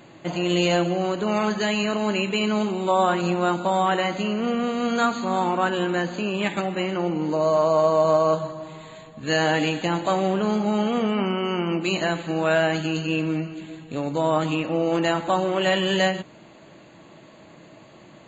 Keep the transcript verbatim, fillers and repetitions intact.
اليهود عزير ابن الله وقالت النصارى المسيح ابن الله ذلك قولهم بأفواههم يضاهئون قول الذين